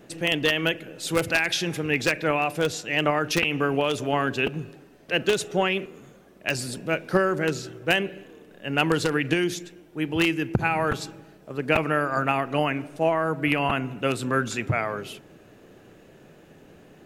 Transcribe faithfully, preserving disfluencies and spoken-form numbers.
This pandemic, swift action from the Executive Office and our chamber was warranted. At this point, as the curve has bent and numbers have reduced, we believe the powers of the governor are now going far beyond those emergency powers.